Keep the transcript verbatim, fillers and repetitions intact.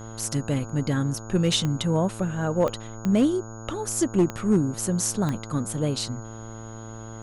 to beg Madame's permission to offer her what may possibly prove some slight consolation.